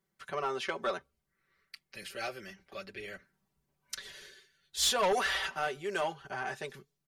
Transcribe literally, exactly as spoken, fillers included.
for coming on the show, brother. Thanks for having me. Glad to be here. So, uh, you know, uh, I think